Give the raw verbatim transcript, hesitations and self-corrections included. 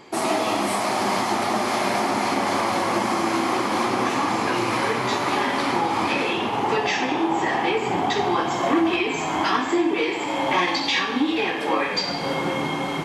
towards Bugis, Pasir Ris, and Changi Airport.